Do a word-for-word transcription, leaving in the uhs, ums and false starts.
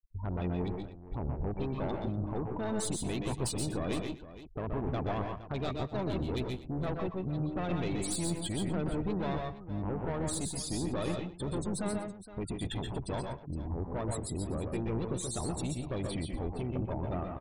係咪會同普京講唔好干涉美國嘅選舉？特朗普回答話：係㗎，我當然會。然後佢面帶微笑轉向普京話：唔好干涉選舉。總統先生，佢接住重複咗唔好干涉選舉，並用一個手指對住普京咁講㗎。